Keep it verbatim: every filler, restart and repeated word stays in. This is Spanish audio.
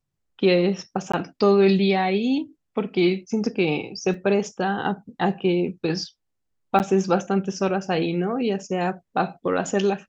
quieres pasar todo el día ahí, porque siento que se presta a, a que pues pases bastantes horas ahí, ¿no? Ya sea pa- por hacer la